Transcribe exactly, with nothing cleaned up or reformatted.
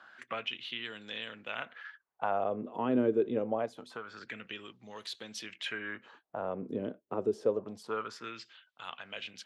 budget here and there and that. Um, I know that, you know, my services are going to be a little more expensive to, um, you know, other Celebrant services. Uh, I imagine it's